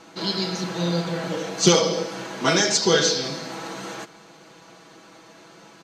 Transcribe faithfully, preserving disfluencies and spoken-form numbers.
So, my next question